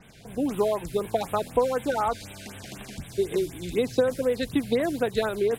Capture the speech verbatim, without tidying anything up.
dos jogos do ano passado foram adiados. E, e, e esse ano também já tivemos adiamento